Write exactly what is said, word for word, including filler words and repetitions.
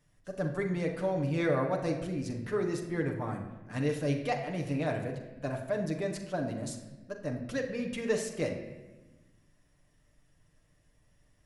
Let them bring me a comb here or what they please and cure this beard of mine, and if they get anything out of it that offends against cleanliness, let them clip me to the skin.